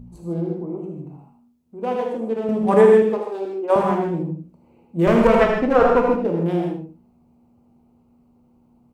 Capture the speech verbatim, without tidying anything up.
모습을 보여줍니다. 유다 백성들은 벌의 것을 예언하는 예언자가 필요 없었기 때문에